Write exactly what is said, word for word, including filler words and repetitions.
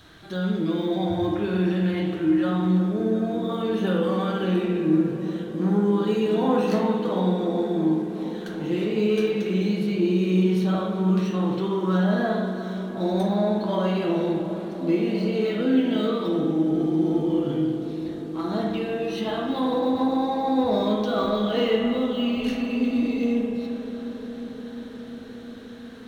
Nos que je n'ai plus l'amour, je râle, mourir en chantant. J'ai baisé sa bouche entrouverte en croyant baiser une rose. Adieu charmante rêverie.